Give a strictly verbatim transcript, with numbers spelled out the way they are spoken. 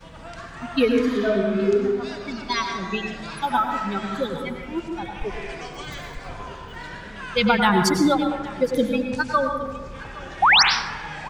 Kiến chủ đầu yếu và các thanh tra chuẩn bị, sau đó được nhóm trưởng xem phút và cục. Để bảo đảm chất lượng, việc chuẩn bị các câu